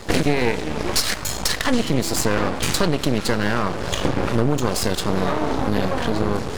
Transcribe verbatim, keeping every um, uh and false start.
되게 착한 느낌이 있었어요. 첫 느낌 있잖아요. 너무 좋았어요, 저는. 네, 그래서